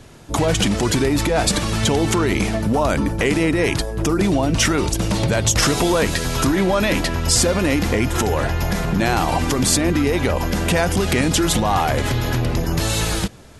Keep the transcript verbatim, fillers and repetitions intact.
Question for today's guest. Toll free, one eight eight eight, three one, truth. That's eight eight eight, three one eight, seven eight eight four. Now, from San Diego, Catholic Answers Live.